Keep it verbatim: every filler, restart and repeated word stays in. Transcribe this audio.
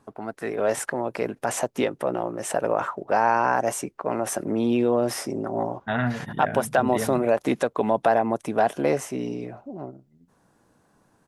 Como te digo, es como que el pasatiempo, ¿no? Me salgo a jugar así con los amigos y no Ah, ya, apostamos un entiendo. ratito como para motivarles y mm,